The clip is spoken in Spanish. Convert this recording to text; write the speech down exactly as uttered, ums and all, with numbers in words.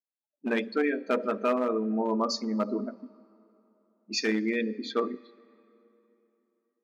La historia está tratada de un modo más cinematográfico y se divide en episodios.